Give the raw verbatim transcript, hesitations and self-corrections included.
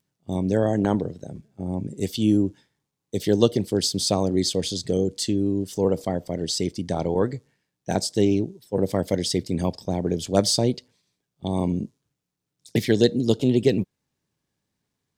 Um, there are a number of them. Um, if you if you're looking for some solid resources, go to florida firefighter safety dot org. That's the Florida Firefighter Safety and Health Collaborative's website. Um, if you're looking to get involved,